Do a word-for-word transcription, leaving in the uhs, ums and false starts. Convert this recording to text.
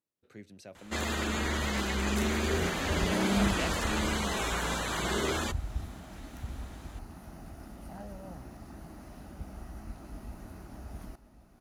proved himself a man.